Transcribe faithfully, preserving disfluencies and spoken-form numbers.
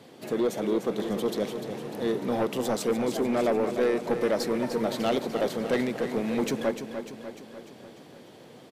Ministerio de Salud y Protección Social. Eh, nosotros hacemos una labor de cooperación internacional, de cooperación técnica con muchos países.